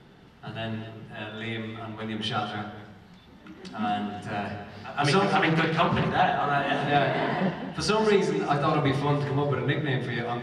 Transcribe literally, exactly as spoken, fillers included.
and then uh, Liam and William Shatner. And uh, I mean, I'm in good company there. Yeah. For some reason, I thought it'd be fun to come up with a nickname for you.